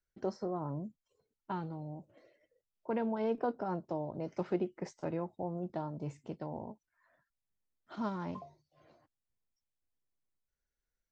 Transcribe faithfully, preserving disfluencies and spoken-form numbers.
トスワン、あの、これも映画館とネットフリックスと両方見たんですけど、はい。